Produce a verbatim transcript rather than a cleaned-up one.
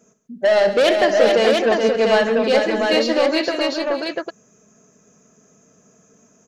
अ, देर तक सोचा इस टॉपिक के बारे में कि ऐसी सिचुएशन हो गई तो कुछ